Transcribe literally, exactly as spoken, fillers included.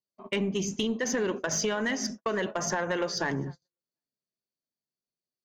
en distintas agrupaciones con el pasar de los años.